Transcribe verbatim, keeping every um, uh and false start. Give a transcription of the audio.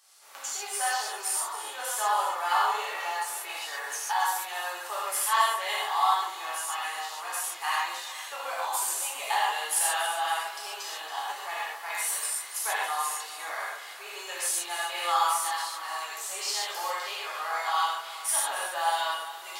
Two sessions, U S dollar rally against futures. As we know, the focus has been on the U S financial rescue package, but we're also seeing evidence of uh, contagion of the credit crisis spreading off into Europe. We either see uh, bailouts, nationalization, or takeover of some of the, the